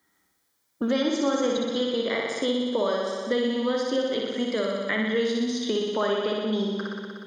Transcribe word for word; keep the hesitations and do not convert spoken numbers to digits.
Wells was educated at Saint Paul's, the University of Exeter and Regent Street Polytechnique.